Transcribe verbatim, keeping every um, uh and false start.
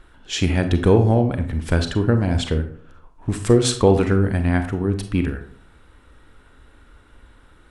She had to go home and confess to her master, who first scolded her and afterwards beat her.